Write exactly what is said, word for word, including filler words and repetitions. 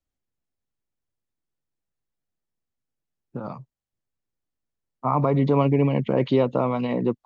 अच्छा। हाँ भाई, डिजिटल मार्केटिंग मैंने ट्राई किया था। मैंने जब